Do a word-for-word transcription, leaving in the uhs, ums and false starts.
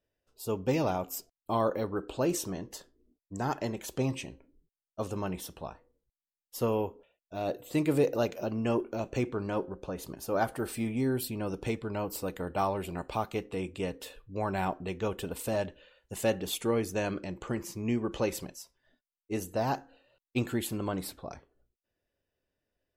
So bailouts are a replacement, not an expansion of the money supply. So uh, think of it like a note, a paper note replacement. So after a few years, you know, the paper notes, like our dollars in our pocket, they get worn out. They go to the Fed. The Fed destroys them and prints new replacements. Is that increasing the money supply?